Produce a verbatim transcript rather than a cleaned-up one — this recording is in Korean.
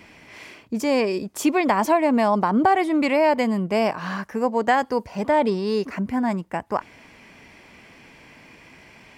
이제 집을 나서려면 만발의 준비를 해야 되는데 아 그거보다 또 배달이 간편하니까 또